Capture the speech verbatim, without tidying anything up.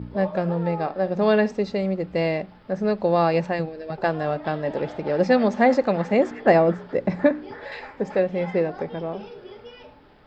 なんかあの目が、なんか友達と一緒に見てて、その子は、いや、最後までわかんないわかんないとか言ってたけど、私はもう最初からもう先生だよっつって。そしたら先生だったから。